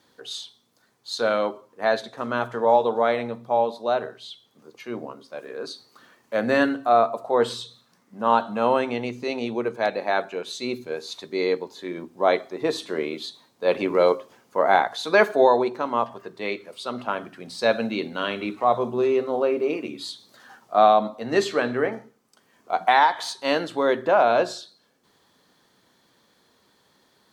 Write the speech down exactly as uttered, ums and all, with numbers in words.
So it has to come after all the writing of Paul's letters, the true ones, that is. And then, uh, of course, not knowing anything, he would have had to have Josephus to be able to write the histories that he wrote for Acts. So therefore, we come up with a date of sometime between seventy and ninety, probably in the late eighties. Um, in this rendering, uh, Acts ends where it does